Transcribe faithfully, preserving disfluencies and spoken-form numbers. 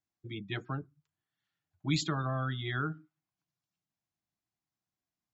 be different. We start our year